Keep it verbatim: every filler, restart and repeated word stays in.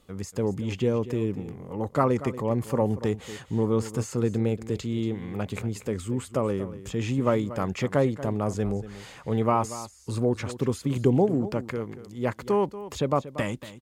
Vy jste objížděl ty lokality kolem fronty, mluvil jste s lidmi, kteří na těch místech zůstali, přežívají tam, čekají tam na zimu. Oni vás zvou často do svých domovů, tak jak to třeba teď